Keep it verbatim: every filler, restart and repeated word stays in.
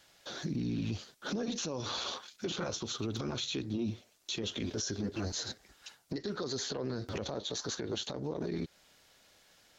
I, no i co? Pierwszy raz powtórzę, dwanaście dni ciężkiej, intensywnej pracy. Nie tylko ze strony Rafała Trzaskowskiego sztabu, ale i